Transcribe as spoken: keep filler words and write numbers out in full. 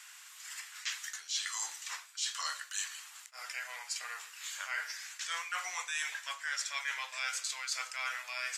Because she who? She probably could beat me. Okay, hold on, let's start over. Alright, so number one thing my parents taught me in my life is always have God in your life.